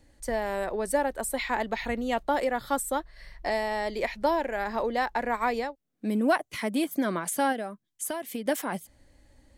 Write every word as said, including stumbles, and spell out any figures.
وزارة الصحة البحرينية طائرة خاصة لإحضار هؤلاء الرعايا. من وقت حديثنا مع سارة صار في دفعة